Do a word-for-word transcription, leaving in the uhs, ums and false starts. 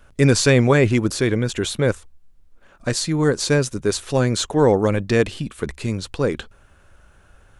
In the same way he would say to Mister Smith, "I see where it says that this flying squirrel run a dead heat for the king's plate."